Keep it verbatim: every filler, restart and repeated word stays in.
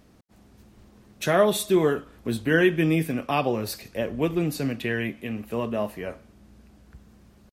Charles Stewart was buried beneath an obelisk at Woodland Cemetery in Philadelphia.